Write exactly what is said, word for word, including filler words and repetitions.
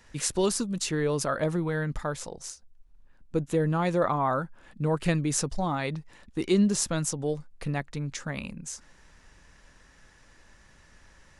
Explosive materials are everywhere in parcels, but there neither are, nor can be supplied, the indispensable connecting trains.